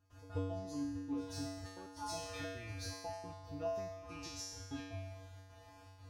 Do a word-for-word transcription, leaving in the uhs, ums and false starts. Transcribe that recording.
Nothing.